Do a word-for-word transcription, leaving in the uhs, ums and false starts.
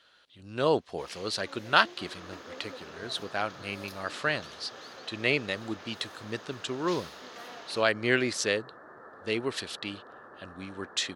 You know, Porthos, I could not give him the particulars without naming our friends. To name them would be to commit them to ruin. So I merely said they were fifty and we were two.